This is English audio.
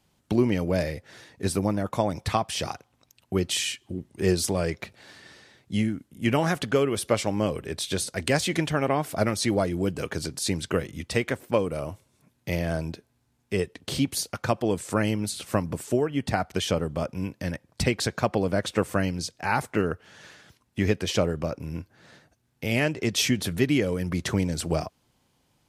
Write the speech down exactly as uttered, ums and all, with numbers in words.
blew me away is the one they're calling Top Shot, which is like you you don't have to go to a special mode. It's just, I guess you can turn it off. I don't see why you would, though, because it seems great. You take a photo and it keeps a couple of frames from before you tap the shutter button, and it takes a couple of extra frames after you hit the shutter button, and it shoots video in between as well.